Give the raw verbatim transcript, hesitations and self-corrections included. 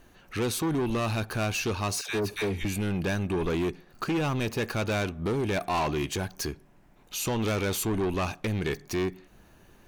Resulullah'a karşı hasret ve hüznünden dolayı kıyamete kadar böyle ağlayacaktı. Sonra Resulullah emretti,